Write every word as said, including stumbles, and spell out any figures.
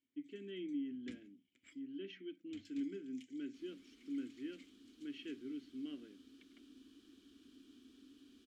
كان أين يلان يلا شوية نسلمد n tmaziɣt s tmaziɣt maca drus maḍi.